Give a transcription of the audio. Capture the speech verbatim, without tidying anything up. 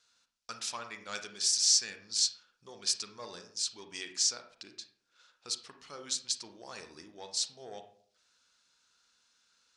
and finding neither Mister Sims nor Mister Mullins will be accepted, has proposed Mister Wiley once more.